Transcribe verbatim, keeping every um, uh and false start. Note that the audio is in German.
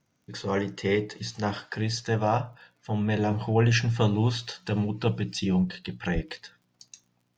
Sexualität ist nach Kristeva vom melancholischen Verlust der Mutterbeziehung geprägt.